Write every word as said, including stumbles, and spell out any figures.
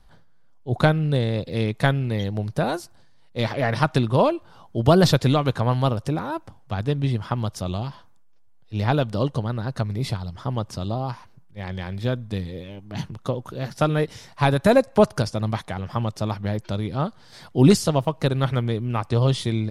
وكان كان ممتاز يعني حط الجول وبلشت اللعبة كمان مرة تلعب. وبعدين بيجي محمد صلاح اللي هلا بدي أقولكم أنا أكا من إشي على محمد صلاح يعني عن جد صارنا هذا ثالث بودكاست أنا بحكي على محمد صلاح بهاي الطريقة ولسه بفكر إنه إحنا بنعطيهوش